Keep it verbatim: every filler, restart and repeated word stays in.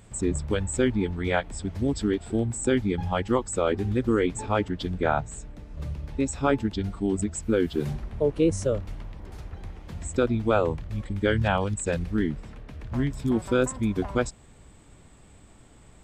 When sodium reacts with water, it forms sodium hydroxide and liberates hydrogen gas. This hydrogen causes explosion. Okay, sir. Study well. You can go now and send Ruth. Ruth, your first Viva question.